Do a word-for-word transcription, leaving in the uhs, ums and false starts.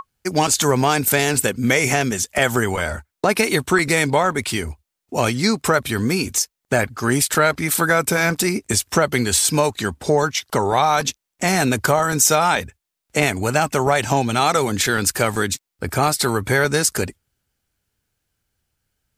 It wants to remind fans that mayhem is everywhere, like at your pregame barbecue. While you prep your meats, that grease trap you forgot to empty is prepping to smoke your porch, garage, and the car inside. And without the right home and auto insurance coverage, the cost to repair this could